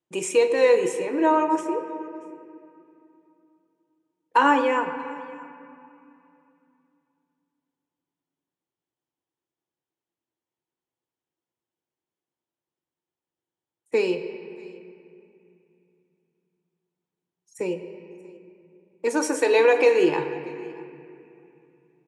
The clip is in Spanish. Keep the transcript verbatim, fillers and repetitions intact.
¿veintisiete de diciembre o algo así? Ah, ya. Sí, sí. ¿Eso se celebra qué día?